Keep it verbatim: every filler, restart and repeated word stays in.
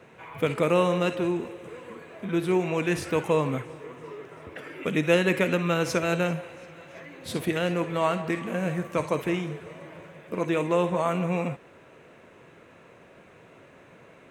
فالكرامة لزوم الاستقامة. ولذلك لما سأل سفيان بن عبد الله الثقفي رضي الله عنه